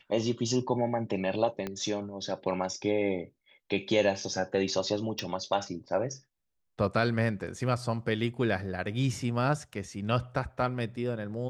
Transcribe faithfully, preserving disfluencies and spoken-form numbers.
Es difícil como mantener la atención, o sea, por más que, que quieras, o sea, te disocias mucho más fácil, ¿sabes? Totalmente. Encima son películas larguísimas que si no estás tan metido en el mundo